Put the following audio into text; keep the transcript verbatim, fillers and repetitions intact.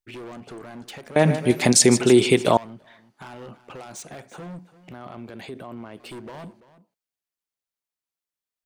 If you want to run checkran, you can simply hit on Alt plus F two. Now I'm gonna hit on my keyboard.